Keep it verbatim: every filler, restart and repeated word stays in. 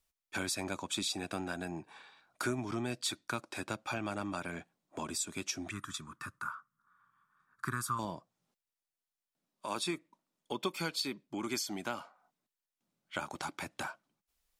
별 생각 없이 지내던 나는 그 물음에 즉각 대답할 만한 말을 머릿속에 준비해두지 못했다. 그래서 아직 어떻게 할지 모르겠습니다. 라고 답했다.